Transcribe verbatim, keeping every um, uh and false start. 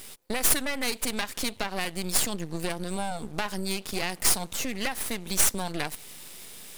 La semaine a été marquée par la démission du gouvernement Barnier qui accentue l'affaiblissement de la